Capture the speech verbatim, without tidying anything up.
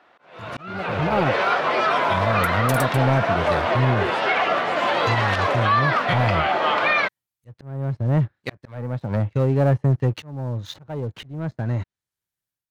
まあ、なかなかそんなやつですよ。うん。うん、そうね。はい。やってまいりましたね。やってまいりましたね。今日、五十嵐先生、今日も社会を切りましたね。